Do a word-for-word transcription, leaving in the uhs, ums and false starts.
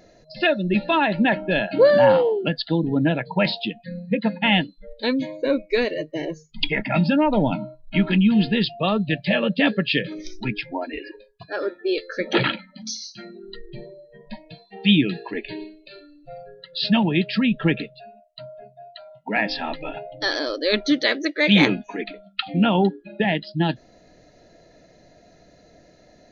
seventy-five nectar. Woo! Now, let's go to another question. Pick a pen. I'm so good at this. Here comes another one. You can use this bug to tell a temperature. Which one is it? That would be a cricket. Field cricket. Snowy tree cricket. Grasshopper. Uh-oh, there are two types of crickets. Field cricket. No, that's not